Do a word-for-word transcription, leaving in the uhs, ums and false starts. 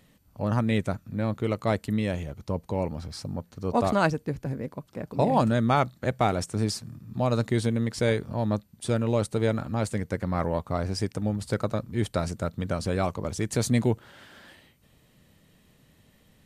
Onhan niitä, ne on kyllä kaikki miehiä top kolmosessa. Mutta tota, onko naiset yhtä hyviä kokkeja kuin miehet? On, en mä epäile sitä. Siis monet on kysynyt, miksei ole mä syönyt loistavia naistenkin tekemään ruokaa. Ja se sitten mun mielestä se ei kata yhtään sitä, että mitä on siellä jalkovälissä. Itse asiassa niin kuin